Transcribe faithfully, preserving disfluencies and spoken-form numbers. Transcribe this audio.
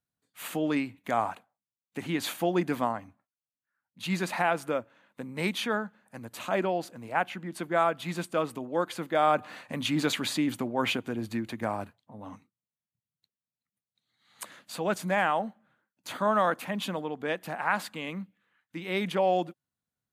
fully God, that he is fully divine. Jesus has the, the nature and the titles and the attributes of God. Jesus does the works of God, and Jesus receives the worship that is due to God alone. So let's now turn our attention a little bit to asking the age-old